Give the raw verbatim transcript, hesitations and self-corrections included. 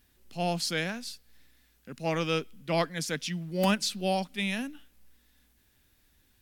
Paul says. They're part of the darkness that you once walked in.